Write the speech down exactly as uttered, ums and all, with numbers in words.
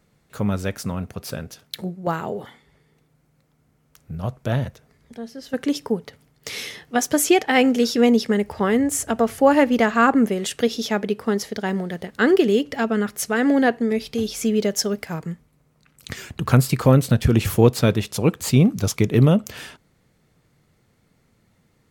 Komma neunundsechzig Prozent. Wow. Not bad. Das ist wirklich gut. Was passiert eigentlich, wenn ich meine Coins aber vorher wieder haben will? Sprich, ich habe die Coins für drei Monate angelegt, aber nach zwei Monaten möchte ich sie wieder zurückhaben. Du kannst die Coins natürlich vorzeitig zurückziehen. Das geht immer.